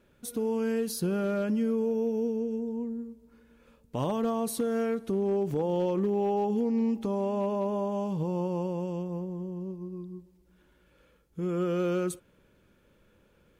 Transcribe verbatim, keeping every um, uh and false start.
Cristo es Señor, para hacer tu voluntad. Es